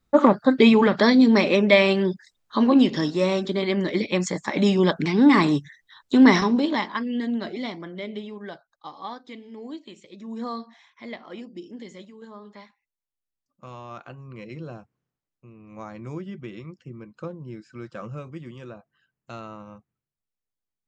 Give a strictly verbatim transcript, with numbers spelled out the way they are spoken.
Rất là thích đi du lịch đó, nhưng mà em đang không có nhiều thời gian, cho nên em nghĩ là em sẽ phải đi du lịch ngắn ngày. Nhưng mà không biết là anh nên nghĩ là mình nên đi du lịch ở trên núi thì sẽ vui hơn, hay là ở dưới biển thì sẽ vui hơn ta? Ờ, anh nghĩ là ừ, ngoài núi với biển thì mình có nhiều sự lựa chọn hơn. Ví dụ như là ờ,